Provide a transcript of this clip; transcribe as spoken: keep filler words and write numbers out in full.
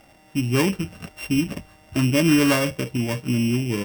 He wrote his sheet and then realized that he was in a new world.